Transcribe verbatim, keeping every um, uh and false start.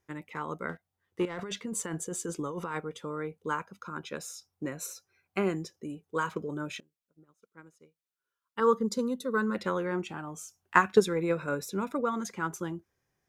schizophrenic caliber. The average consensus is low vibratory, lack of consciousness, and the laughable notion of male supremacy. I will continue to run my Telegram channels, act as radio host, and offer wellness counseling